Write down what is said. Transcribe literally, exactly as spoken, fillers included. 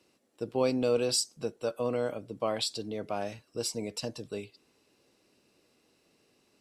The boy noticed that the owner of the bar stood nearby, listening attentively.